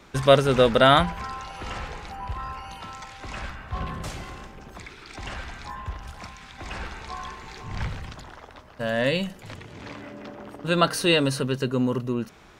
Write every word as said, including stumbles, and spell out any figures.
Jest bardzo dobra. Okej. Okay. Wymaksujemy sobie tego mordulca.